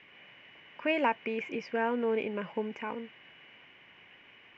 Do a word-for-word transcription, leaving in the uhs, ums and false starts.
Kueh Lapis IS Well known in My Hometown